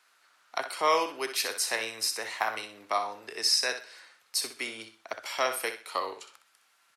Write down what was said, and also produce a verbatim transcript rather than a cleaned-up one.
A code which attains the Hamming bound is said to be a perfect code.